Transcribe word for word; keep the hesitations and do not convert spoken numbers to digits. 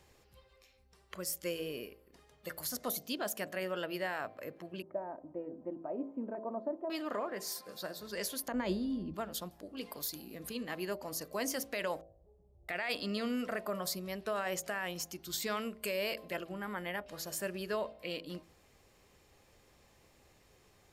pues de, de cosas positivas que han traído a la vida eh, pública de, del país, sin reconocer que ha habido errores. O sea, esos, esos están ahí, y bueno, son públicos y, en fin, ha habido consecuencias, pero caray, y ni un reconocimiento a esta institución que de alguna manera pues ha servido eh,